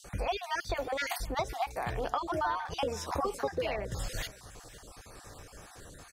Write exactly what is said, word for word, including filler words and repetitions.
Deze was vandaag best lekker. Die oma is goed gekeerd.